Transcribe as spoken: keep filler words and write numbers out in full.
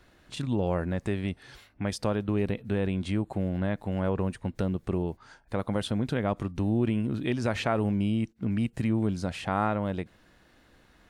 de lore, né? Teve uma história do, Eren, do Erendil com, né, com o Elrond contando pro... Aquela conversa foi muito legal pro Durin. Eles acharam o, Mi, o Mithril, eles acharam... Ele...